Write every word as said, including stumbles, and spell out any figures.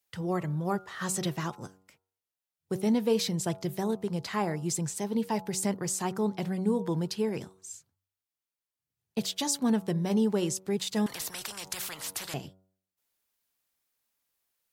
toward a more positive outlook. With innovations like developing a tire using seventy-five percent recycled and renewable materials. It's just one of the many ways Bridgestone is making a difference today.